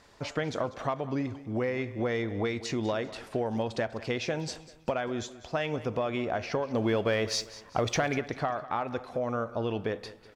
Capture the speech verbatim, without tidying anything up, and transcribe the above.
Springs are probably way, way, way too light for most applications, but I was playing with the buggy, I shortened the wheelbase, I was trying to get the car out of the corner a little bit